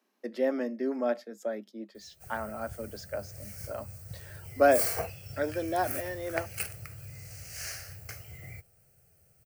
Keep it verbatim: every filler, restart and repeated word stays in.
the gym and do much. It's like you just, I don't know, I feel disgusting. So, but other than that, man, you know,